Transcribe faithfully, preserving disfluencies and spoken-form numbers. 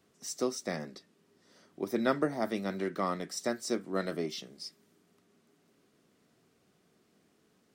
still stand, with a number having undergone extensive renovations.